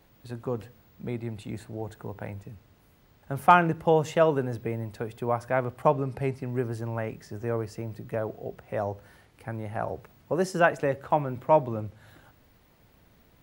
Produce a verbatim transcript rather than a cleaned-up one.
is a good medium to use for watercolour painting. And finally, Paul Sheldon has been in touch to ask, I have a problem painting rivers and lakes as they always seem to go uphill. Can you help? Well, this is actually a common problem